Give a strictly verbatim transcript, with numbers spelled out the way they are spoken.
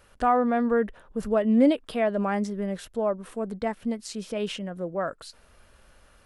Thar remembered with what minute care the mines had been explored before the definite cessation of the works.